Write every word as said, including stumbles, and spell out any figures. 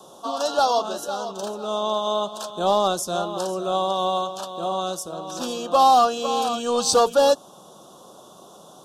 دونه جواب حسن مولا یا حسن مولا یا حسن زیبایی یوسف